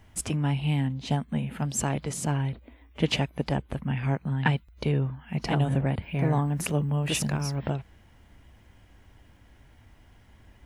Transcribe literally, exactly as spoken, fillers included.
resting my hand gently from side to side to check the depth of my heart line. I do, I tell I know him, the red hair, the long and slow motions, the scar above